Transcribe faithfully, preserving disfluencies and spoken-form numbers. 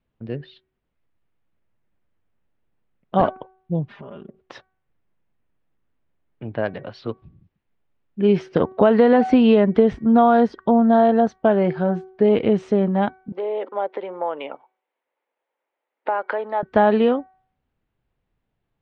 this. Oh, un follet. Dale, Azul. Listo. ¿Cuál de las siguientes no es una de las parejas de escena de matrimonio? Paca y Natalio,